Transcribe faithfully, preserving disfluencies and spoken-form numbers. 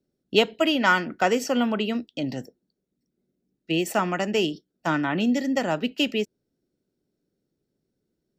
எப்படி நான் கதை சொல்ல முடியும் என்றது. பேசாமடந்தை தான் அணிந்திருந்த ரவிக்கை பேச